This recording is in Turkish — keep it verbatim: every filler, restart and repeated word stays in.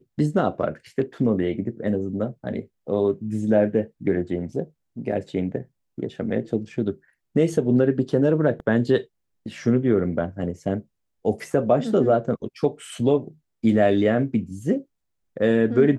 Biz ne yapardık? İşte Tunalı'ya gidip en azından hani o dizilerde göreceğimizi gerçeğinde yaşamaya çalışıyorduk. Neyse bunları bir kenara bırak. Bence şunu diyorum ben hani sen ofise Hı başla hı. zaten o çok slow ilerleyen bir dizi. Ee, Hı böyle